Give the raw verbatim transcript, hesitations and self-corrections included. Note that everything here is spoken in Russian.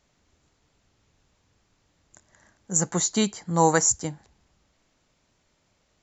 запустить новости